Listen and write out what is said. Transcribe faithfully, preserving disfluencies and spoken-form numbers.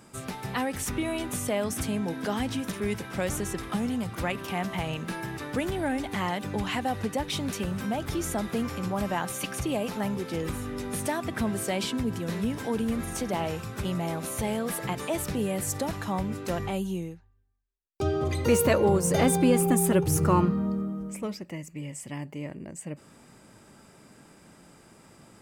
Our experienced sales team will guide you through the process of owning a great campaign. Bring your own ad or have our production team make you something in one of our sixty-eight languages. Start the conversation with your new audience today. Email sales at s b s dot com dot a u. Vi ste uz S B S na srpskom. Slušajte S B S radio na srpskom.